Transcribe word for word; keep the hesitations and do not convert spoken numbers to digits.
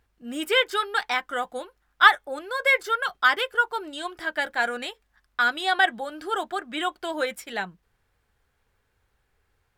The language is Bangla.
নিজের জন্য একরকম আর অন্যদের জন্য আরেক রকম নিয়ম থাকার কারণে আমি আমার বন্ধুর ওপর বিরক্ত হয়েছিলাম।